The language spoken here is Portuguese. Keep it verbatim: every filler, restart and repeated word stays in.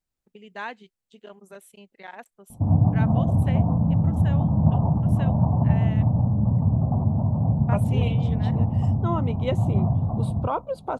habilidade, digamos assim, entre aspas, para você e para o seu, pro seu é, paciente, né? Não, amiga, e assim, os próprios pacientes